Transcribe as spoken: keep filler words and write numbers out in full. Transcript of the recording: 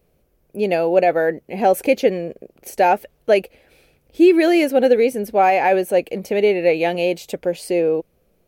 you know, whatever, Hell's Kitchen stuff. Like, he really is one of the reasons why I was, like, intimidated at a young age to pursue